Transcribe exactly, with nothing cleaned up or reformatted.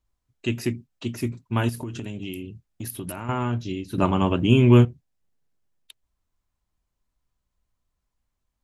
O que que você, que que você mais curte além de estudar, de estudar uma nova língua?